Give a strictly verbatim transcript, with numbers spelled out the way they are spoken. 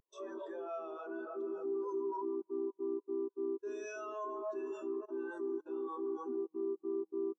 You gotta know they all depend on